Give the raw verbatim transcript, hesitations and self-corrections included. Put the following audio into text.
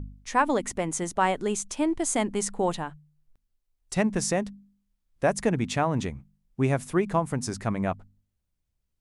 travel expenses by at least ten percent this quarter. ten percent? That's going to be challenging. We have three conferences coming up.